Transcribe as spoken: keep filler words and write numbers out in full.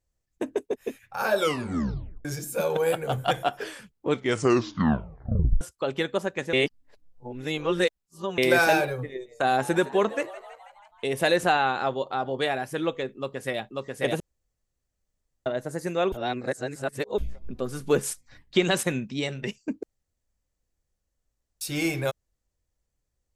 Ah, lo... Eso está bueno. Porque ya sabes que cualquier cosa que sea un símbolo de eh, claro. Sales, eh, a hacer deporte, eh, sales a, a, a bobear, a hacer lo que, lo que sea, lo que sea. Entonces, estás haciendo algo, entonces pues, ¿quién las entiende? Sí, no.